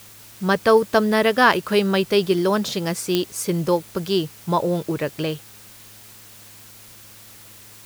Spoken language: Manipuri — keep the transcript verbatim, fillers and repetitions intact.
ꯃꯇꯧ ꯇꯝꯅꯔꯒ ꯑꯩꯈꯣꯏ ꯃꯩꯇꯩꯒꯤ ꯂꯣꯟꯁꯤꯡ ꯑꯁꯤ ꯁꯤꯟꯗꯣꯛꯄꯒꯤ ꯃꯑꯣꯡ ꯎꯔꯛꯂꯦ꯫